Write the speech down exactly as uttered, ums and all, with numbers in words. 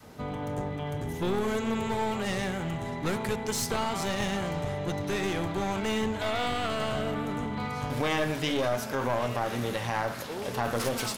Four in the morning, look at the stars and what they are warning us. When the uh, Skirball invited me to have a type of retrospective